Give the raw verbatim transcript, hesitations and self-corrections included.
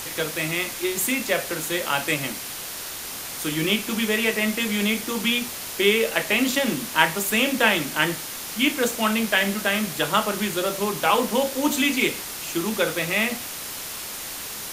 करते हैं, इसी चैप्टर से आते हैं। So you need to be very attentive, you need to be pay attention at the same time and keep responding time to time. जहां पर भी जरूरत हो, डाउट हो, पूछ लीजिए। शुरू करते हैं